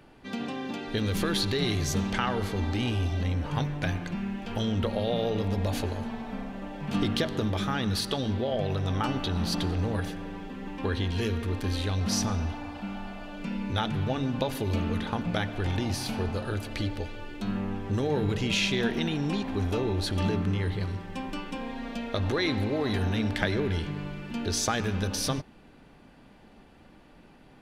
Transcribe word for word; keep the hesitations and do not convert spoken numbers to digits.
In the first days, a powerful being named Humpback owned all of the buffalo. He kept them behind a stone wall in the mountains to the north, where he lived with his young son. Not one buffalo would Humpback release for the earth people, nor would he share any meat with those who lived near him. A brave warrior named Coyote decided that something